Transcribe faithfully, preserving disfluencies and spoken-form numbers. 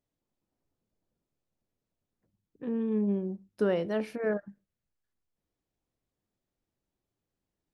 嗯，对，但是